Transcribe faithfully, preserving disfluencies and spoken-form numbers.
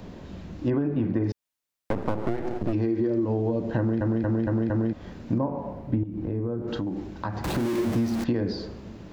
even if they appropriate behavior, lower primary, primary, primary, primary, not be able to articulate these fears.